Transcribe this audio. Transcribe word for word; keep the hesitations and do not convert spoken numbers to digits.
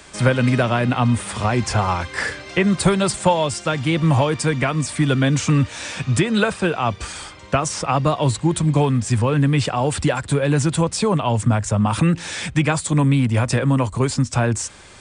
Welle Niederrhein am Freitag. In Tönesforst, da geben heute ganz viele Menschen den Löffel ab. Das aber aus gutem Grund. Sie wollen nämlich auf die aktuelle Situation aufmerksam machen. Die Gastronomie, die hat ja immer noch größtenteils